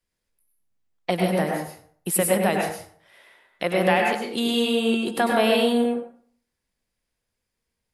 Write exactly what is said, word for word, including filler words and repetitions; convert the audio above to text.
É É verdade. verdade. Isso é Isso é verdade. verdade. É É verdade. verdade. E, e E, e também. também